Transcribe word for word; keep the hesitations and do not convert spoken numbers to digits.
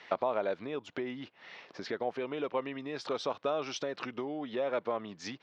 rapport à l'avenir du pays. C'est ce qu'a confirmé le premier ministre sortant, Justin Trudeau, hier avant-midi.